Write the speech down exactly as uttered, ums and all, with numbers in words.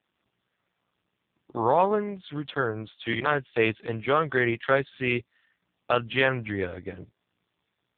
Rollins returns to the United States, and John Grady tries to see Alexandria again.